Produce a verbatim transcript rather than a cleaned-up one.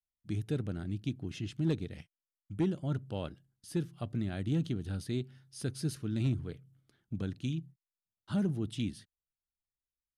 बेहतर बनाने की कोशिश में लगे रहे। बिल और पॉल सिर्फ अपने आइडिया की वजह से सक्सेसफुल नहीं हुए, बल्कि हर वो चीज